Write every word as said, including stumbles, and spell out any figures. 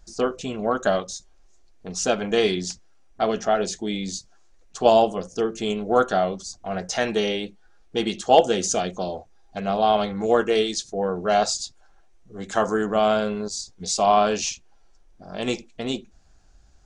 thirteen workouts in seven days, I would try to squeeze twelve or thirteen workouts on a ten day, maybe twelve day cycle, and allowing more days for rest, recovery runs, massage, uh, any any